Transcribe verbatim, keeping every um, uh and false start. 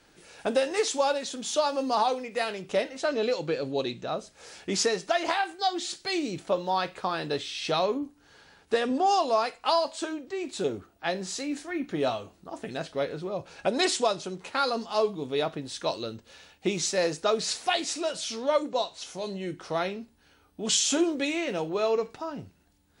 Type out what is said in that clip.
And then this one is from Simon Mahoney down in Kent. It's only a little bit of what he does. He says, they have no speed for my kind of show. They're more like R two D two and C three P O. I think that's great as well. And this one's from Callum Ogilvie up in Scotland. He says, those faceless robots from Ukraine will soon be in a world of pain.